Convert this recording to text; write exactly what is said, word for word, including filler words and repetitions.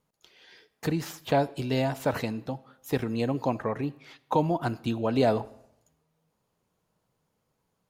Chris, Chad y Lea Sargento se reunieron con Rory como antiguo aliado.